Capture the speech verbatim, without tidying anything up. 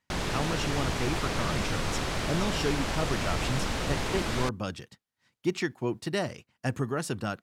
how much you want to pay for car insurance, and they'll show you coverage options that fit your budget. Get your quote today at Progressive dot